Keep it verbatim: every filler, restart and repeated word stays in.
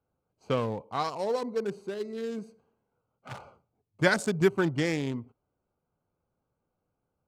So I, all I'm going to say is that's a different game